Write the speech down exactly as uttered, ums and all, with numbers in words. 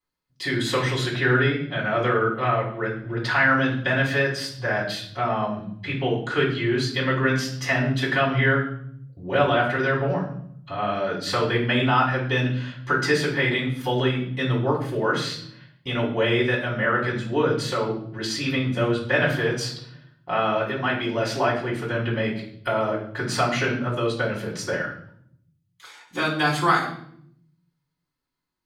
to Social Security and other uh, re- retirement benefits that um, people could use. Immigrants tend to come here well after they're born. Uh, so they may not have been participating fully in the workforce in a way that Americans would. So receiving those benefits, uh, it might be less likely for them to make uh, consumption of those benefits there. That, that's right.